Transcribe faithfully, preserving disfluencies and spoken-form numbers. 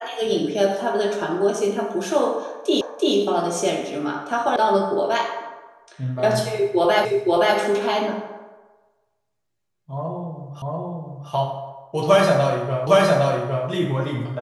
这个影片他们的传播性，它不受地地方的限制嘛，他后来到了国外，要去国外去国外出差呢。哦，好，好，我突然想到一个，突然想到一个利国利民的。